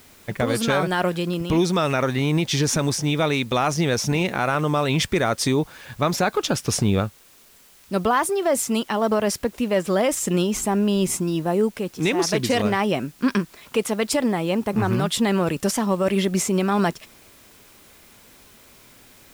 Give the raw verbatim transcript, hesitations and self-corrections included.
Plus večer. mal narodeniny. Plus mal narodeniny, čiže sa mu snívali bláznivé sny a ráno mal inšpiráciu. Vám sa ako často sníva? No bláznivé sny, alebo respektíve zlé sny sa mi snívajú, keď Nemusí sa večer najem. Mm-mm. Keď sa večer najem, tak mám uh-huh. nočné mory. To sa hovorí, že by si nemal mať